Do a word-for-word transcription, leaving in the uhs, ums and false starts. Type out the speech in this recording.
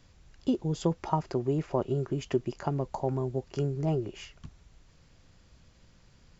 it also paved the way for English to become a common working language